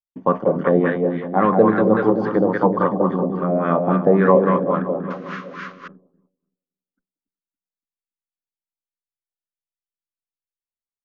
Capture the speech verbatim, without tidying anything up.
الفترة الجاية؟ أنا قدامي كذا كورس كده بفكر أخدهم، ف- فأنت إيه رأيك؟